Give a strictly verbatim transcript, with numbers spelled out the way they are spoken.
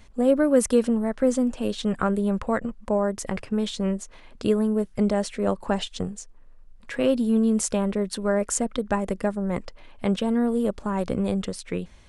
Labour was given representation on the important boards and commissions dealing with industrial questions. Trade union standards were accepted by the government and generally applied in industry.